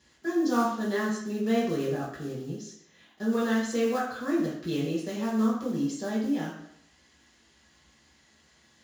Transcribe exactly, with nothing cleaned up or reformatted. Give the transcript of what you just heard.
Friends often ask me vaguely about peonies, and when I say what kind of peonies, they have not the least idea.